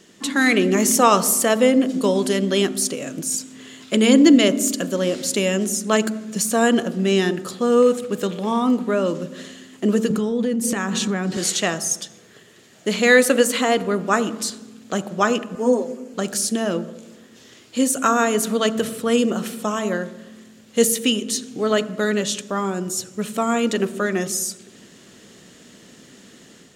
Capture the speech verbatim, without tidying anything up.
Turning, I saw seven golden lampstands, and in the midst of the lampstands, like the Son of Man, clothed with a long robe and with a golden sash around his chest. The hairs of his head were white, like white wool, like snow. His eyes were like the flame of fire. His feet were like burnished bronze, refined in a furnace.